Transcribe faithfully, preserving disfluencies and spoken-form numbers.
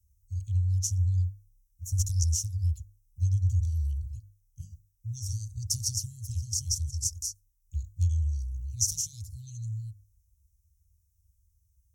Uh, you know, actually, one of the first guys I shot, like, they didn't go down right away. Oh, with, uh, with two two three, yeah, oh, six, five, five, six. Yeah, they didn't go down right away. And especially, like, early in the war,